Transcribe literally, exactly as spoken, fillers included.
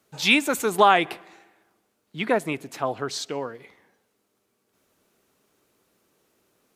Jesus is like, you guys need to tell her story.